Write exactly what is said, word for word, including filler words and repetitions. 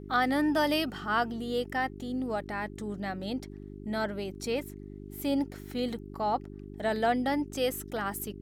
आनन्दले भाग लिएका तिनवटा tournament Norway chess, Sinquefield cup र लन्डन चेस क्लासिक